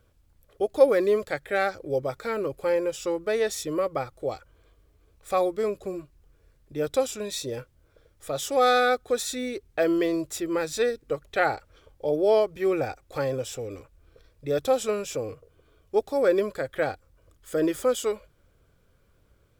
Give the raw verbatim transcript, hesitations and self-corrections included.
Wokɔ w'anim kakra wɔ Bakano kwan no so bɛyɛ sima baako a, fa wo benkum. Deɛ ɛtɔ so nsia, fa so a kɔsi Emintimaze Doctor a ɔwɔ Beulah kwan no so no. Deɛ ɛtɔ so nson, wokɔ w'anim kakra, fa nifa so